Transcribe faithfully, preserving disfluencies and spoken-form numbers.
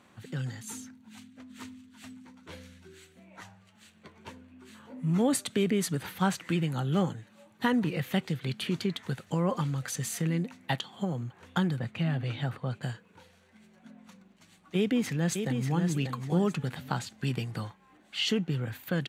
of illness. Most babies with fast breathing alone can be effectively treated with oral amoxicillin at home under the care of a health worker. Babies less babies than one less week than old with fast breathing, though, should be referred